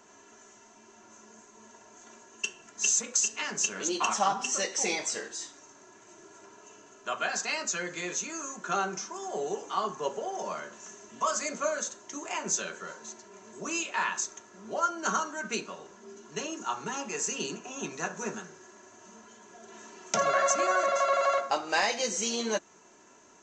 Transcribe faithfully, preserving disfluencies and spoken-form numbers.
Six answers. We need the top six answers. The best answer gives you control of the board. Buzz in first to answer first. We asked one hundred people. Name a magazine aimed at women. Let's hear it. A magazine that